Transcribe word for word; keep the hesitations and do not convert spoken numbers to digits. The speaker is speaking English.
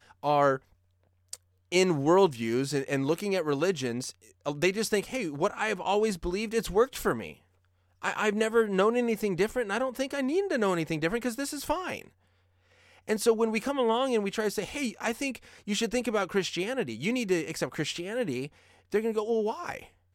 are in worldviews and, and looking at religions, they just think, hey, what I have always believed, it's worked for me. I, I've never known anything different, and I don't think I need to know anything different because this is fine. And so when we come along and we try to say, hey, I think you should think about Christianity, you need to accept Christianity, they're going to go, well, why?